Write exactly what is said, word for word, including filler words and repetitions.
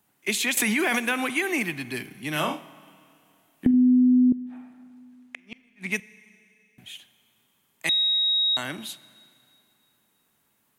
It's just that you haven't done what you needed to do, you know? And you need to get changed. And sometimes